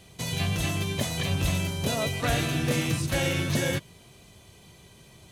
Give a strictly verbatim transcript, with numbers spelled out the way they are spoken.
The friendly stranger.